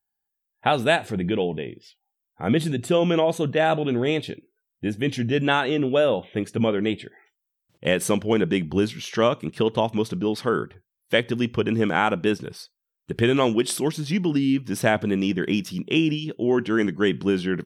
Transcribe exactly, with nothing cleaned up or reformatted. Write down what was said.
How's that for the good old days? I mentioned that Tillman also dabbled in ranching. This venture did not end well, thanks to Mother Nature. At some point, a big blizzard struck and killed off most of Bill's herd, effectively putting him out of business. Depending on which sources you believe, this happened in either eighteen eighty or during the Great Blizzard of